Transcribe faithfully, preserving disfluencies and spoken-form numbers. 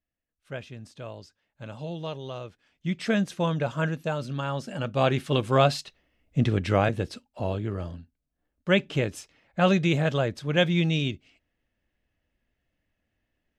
fresh installs, and a whole lot of love, you transformed one hundred thousand miles and a body full of rust into a drive that's all your own. Brake kits, L E D headlights, whatever you need.